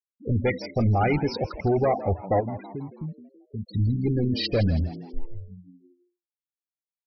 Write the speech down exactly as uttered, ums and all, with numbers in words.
und wächst von Mai bis Oktober auf Baumstümpfen und liegenden Stämmen.